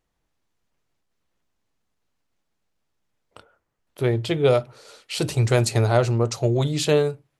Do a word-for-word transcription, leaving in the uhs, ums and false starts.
对，这个是挺赚钱的。还有什么宠物医生？